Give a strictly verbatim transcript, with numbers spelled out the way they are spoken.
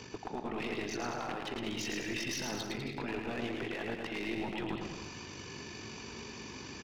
korohereza abakeneye serivisi isanzwe ikorerwa imbere ya noteri mu by'ubutabera